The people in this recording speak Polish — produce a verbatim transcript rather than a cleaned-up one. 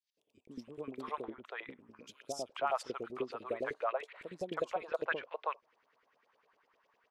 dużo mówił tutaj czas, proceder i tak dalej. Chciałbym Pani zapytać o to,